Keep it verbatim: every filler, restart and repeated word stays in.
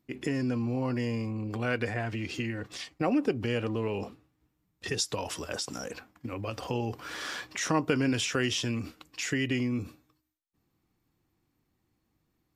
In the morning. Glad to have you here. And I went to bed a little pissed off last night, you know, about the whole Trump administration treating